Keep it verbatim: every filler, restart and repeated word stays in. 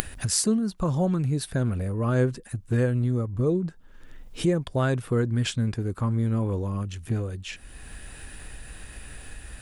As soon as Pahom and his family arrived at their new abode, he applied for admission into the commune of a large village.